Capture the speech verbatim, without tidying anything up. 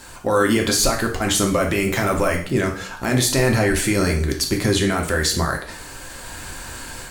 Or you have to sucker punch them by being kind of like, you know, I understand how you're feeling. It's because you're not very smart.